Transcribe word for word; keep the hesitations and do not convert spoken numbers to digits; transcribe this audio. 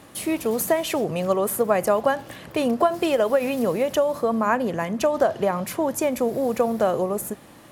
驱逐三十五名俄罗斯外交官，并关闭了位于纽约州和马里兰州的两处建筑物中的俄罗斯。